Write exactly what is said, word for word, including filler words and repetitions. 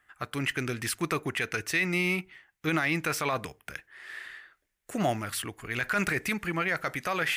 atunci când îl discută cu cetățenii înainte să-l adopte. Cum au mers lucrurile? Că între timp Primăria Capitală